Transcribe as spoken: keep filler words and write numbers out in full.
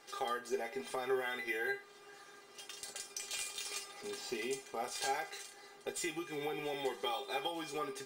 cards that I can find around here. Let's see, last pack. Let's see if we can win one more belt. I've always wanted to